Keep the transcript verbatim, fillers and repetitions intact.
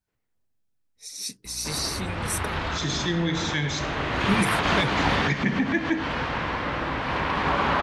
し、失神ですか？失神も一瞬した。